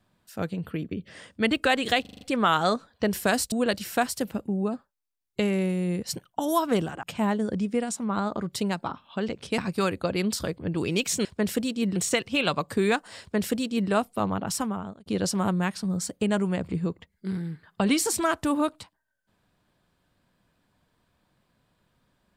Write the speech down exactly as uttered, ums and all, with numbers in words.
fucking creepy. Men det gør de rigtig meget den første uge, eller de første par uger. Øh, sådan overvælder dig kærlighed, og de ved dig så meget, og du tænker bare, hold da kæft, jeg har gjort et godt indtryk, men du er ikke sådan, men fordi de er selv helt op at køre, men fordi de lovebomber dig så meget, og giver dig så meget opmærksomhed, så ender du med at blive hugt. Mm. Og lige så snart du er hugt,